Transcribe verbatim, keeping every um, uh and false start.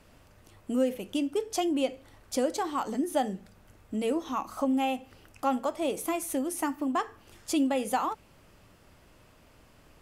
Người phải kiên quyết tranh biện, chớ cho họ lấn dần. Nếu họ không nghe, còn có thể sai sứ sang phương Bắc, trình bày rõ